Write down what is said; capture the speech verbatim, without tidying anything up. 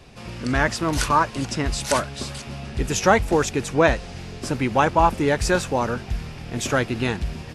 the maximum hot, intense sparks. If the strike force gets wet, simply wipe off the excess water and strike again.